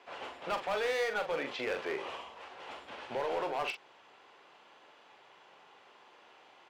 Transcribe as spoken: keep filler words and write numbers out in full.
না ফলে না পরিচয়াতে বড় বড় ভাষণ